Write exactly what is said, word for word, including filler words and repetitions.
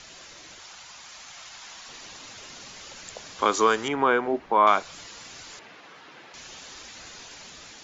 Позвони моему папе.